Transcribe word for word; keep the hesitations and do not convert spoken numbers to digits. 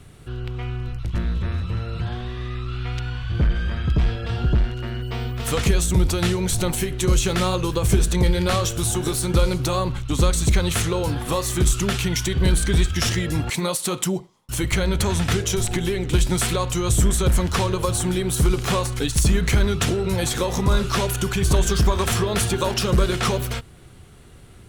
Verkehrst du mit deinen Jungs, dann fickt ihr euch anal oder Fisting in den Arsch, bis du Riss in deinem Darm. Du sagst, ich kann nicht flowen, was willst du? King steht mir ins Gesicht geschrieben, Knast-Tattoo. Für keine tausend Bitches, gelegentlich ne Slut. Du hörst Suicide von Kolle, weil's zum Lebenswille passt. Ich ziehe keine Drogen, ich rauche meinen Kopf. Du kriegst austauschbare Fronts, die raucht schon bei der Kopf.